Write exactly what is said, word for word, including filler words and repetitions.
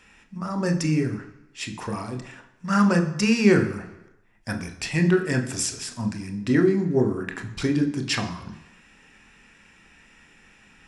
"Mama dear," she cried, "Mama dear." And the tender emphasis on the endearing word completed the charm.